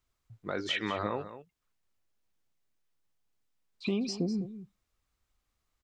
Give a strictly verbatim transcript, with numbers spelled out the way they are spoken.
Mais o chimarrão. Sim, sim.